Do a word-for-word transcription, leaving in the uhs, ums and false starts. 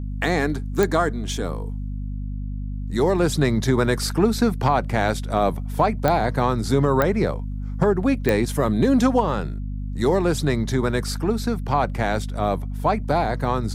and The Garden Show. You're listening to an exclusive podcast of Fight Back on Zoomer Radio, heard weekdays from noon to one. You're listening to an exclusive podcast of Fight Back on